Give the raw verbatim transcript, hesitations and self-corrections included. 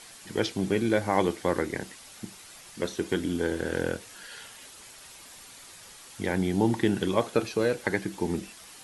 متبقاش مملة هقعد اتفرج يعني. بس في ال يعني ممكن الاكتر شوية الحاجات الكوميدي.